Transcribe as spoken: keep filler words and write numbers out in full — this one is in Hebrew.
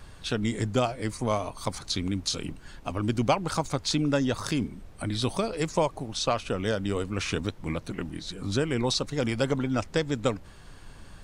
שאני אדע איפה החפצים נמצאים. אבל מדובר בחפצים נייחים. אני זוכר איפה הקורסה שעליה אני אוהב לשבת מול הטלוויזיה. זה ללא ספק, אני יודע גם לנתב את דרכו.